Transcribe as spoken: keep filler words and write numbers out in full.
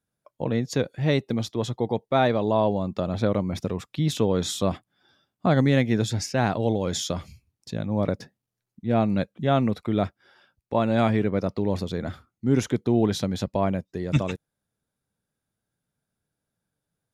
olin itse heittämässä tuossa koko päivän lauantaina seuranmestaruuskisoissa. Aika mielenkiintoisissa sääoloissa. Siellä nuoret Janne, Jannut kyllä painoi ihan hirveätä tulosta siinä myrskytuulissa, missä painettiin. Ja tää oli